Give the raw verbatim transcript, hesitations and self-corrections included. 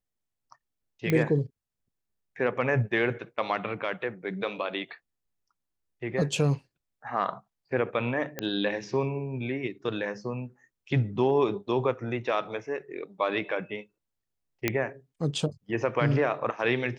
ठीक है। बिल्कुल। फिर अपन ने डेढ़ टमाटर काटे एकदम बारीक। ठीक है। अच्छा। हाँ। फिर अपन ने लहसुन ली, तो लहसुन की दो दो कतली चार में से बारीक काटी। ठीक है। अच्छा। ये सब काट हम्म। लिया, और हरी मिर्च